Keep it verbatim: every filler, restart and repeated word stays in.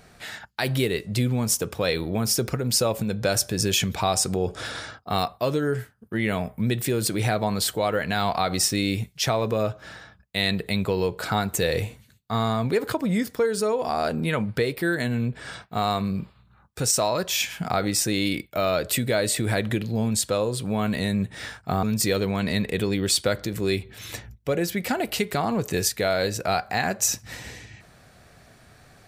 I get it. Dude wants to play, wants to put himself in the best position possible. Uh, other, you know, midfielders that we have on the squad right now, obviously Chalobah and N'Golo Kante. Um, we have a couple youth players though, uh, you know, Baker and um, Pasalic, obviously uh, two guys who had good loan spells, one in um, the other one in Italy respectively. But as we kind of kick on with this, guys, uh, at